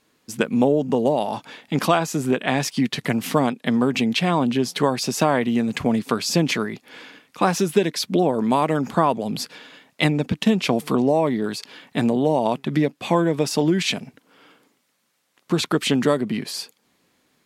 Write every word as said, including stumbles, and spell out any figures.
that mold the law and classes that ask you to confront emerging challenges to our society in the twenty-first century, classes that explore modern problems and the potential for lawyers and the law to be a part of a solution. Prescription drug abuse.